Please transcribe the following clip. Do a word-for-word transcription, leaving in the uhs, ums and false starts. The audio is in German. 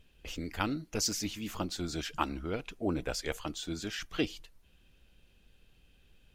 sprechen kann, dass es sich wie Französisch anhört, ohne dass er Französisch spricht.